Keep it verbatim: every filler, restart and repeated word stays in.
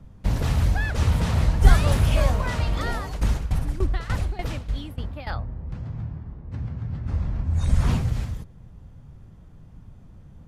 Double kill. That was an easy kill.